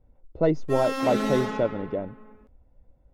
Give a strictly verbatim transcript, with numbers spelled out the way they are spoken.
Place white by K seven again.